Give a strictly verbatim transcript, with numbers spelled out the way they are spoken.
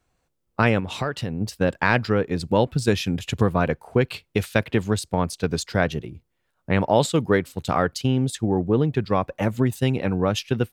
I am heartened that ADRA is well positioned to provide a quick, effective response to this tragedy. I am also grateful to our teams who were willing to drop everything and rush to the